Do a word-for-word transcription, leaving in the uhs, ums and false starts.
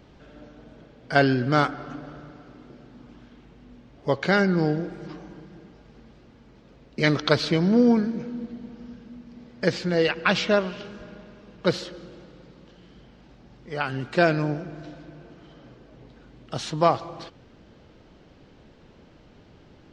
الماء. وكانوا ينقسمون اثني عشر قسم، يعني كانوا أسباط.